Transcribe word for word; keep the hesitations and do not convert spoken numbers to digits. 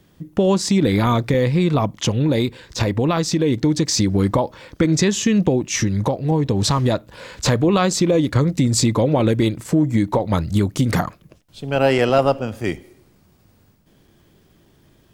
波斯尼亞嘅希臘總理齊保拉斯呢亦都即時回國，並且宣布全國哀悼三日。齊保拉斯呢亦喺電視講話裏邊呼籲國民要堅強。